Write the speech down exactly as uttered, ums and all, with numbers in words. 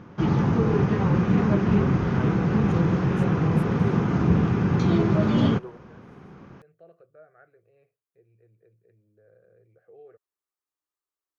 انطلقت بقى يا معلم ايه ال ال ال ال الحقوق